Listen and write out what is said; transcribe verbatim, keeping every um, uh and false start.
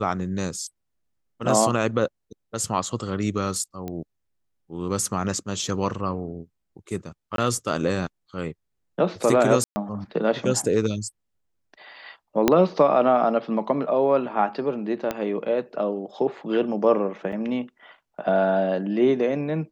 عن الناس. وانا اصلا اه. قاعد ب- بسمع اصوات غريبه يا اسطى، و- وبسمع ناس ماشيه بره و... وكده، انا يا اسطى قلقان خايف. يا اسطى لا تفتكر يا يا اسطى اسطى، ما تقلقش تفتكر يا من اسطى حاجه. ايه ده يا اسطى؟ والله يا اسطى، انا انا في المقام الاول هعتبر ان دي تهيؤات او خوف غير مبرر، فاهمني؟ آه ليه؟ لان